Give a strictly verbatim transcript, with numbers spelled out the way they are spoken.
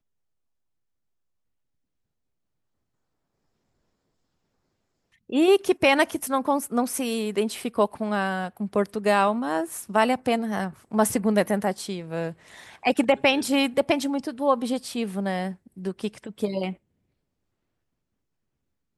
E que pena que tu não, cons- não se identificou com a, com Portugal, mas vale a pena uma segunda tentativa. É que depende, depende muito do objetivo, né? Do que que tu quer.